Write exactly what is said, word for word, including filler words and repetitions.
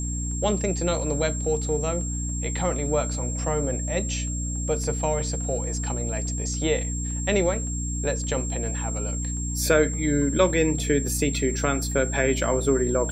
One thing to note on the web portal though, it currently works on Chrome and Edge, but Safari support is coming later this year. Anyway, let's jump in and have a look. So you log into the C two transfer page. I was already logged